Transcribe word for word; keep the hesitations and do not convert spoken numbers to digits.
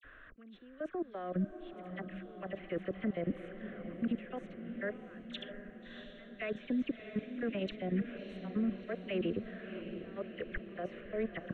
When he was alone, he sent for one of his attendants, whom he trusted very much, and begged him to bring information from some court lady about the Princess Florina.